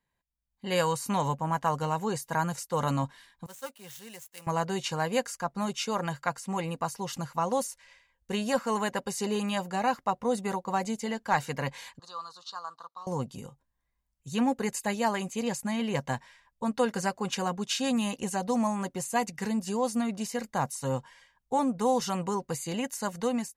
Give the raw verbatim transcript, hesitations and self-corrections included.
Лео снова помотал головой из стороны в сторону. Высокий, жилистый молодой человек с копной черных, как смоль, непослушных волос приехал в это поселение в горах по просьбе руководителя кафедры, где он изучал антропологию. Ему предстояло интересное лето. Он только закончил обучение и задумал написать грандиозную диссертацию. Он должен был поселиться в доме